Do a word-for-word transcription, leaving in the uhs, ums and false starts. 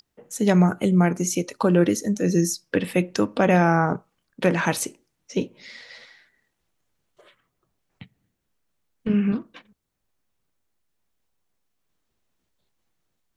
Se llama El mar de siete colores, entonces es perfecto para relajarse, ¿sí? Ujú.